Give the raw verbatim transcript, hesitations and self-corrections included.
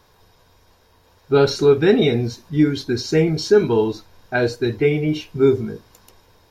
The Slovenians used the same symbols as the Danish movement.